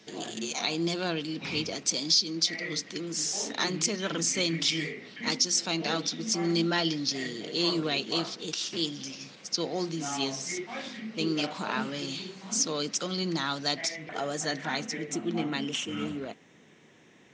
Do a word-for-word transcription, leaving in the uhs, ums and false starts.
I never really paid attention to those things until recently. I just find out ukuthi nginemali nje e-U I F ehleli. So all these years bengekho aware. So it's only now that I was advised ukuthi kunemali ehleli e-U I F.